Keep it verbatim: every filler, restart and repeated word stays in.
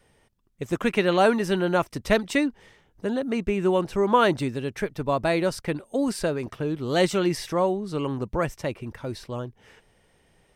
If the cricket alone isn't enough to tempt you, then let me be the one to remind you that a trip to Barbados can also include leisurely strolls along the breathtaking coastline,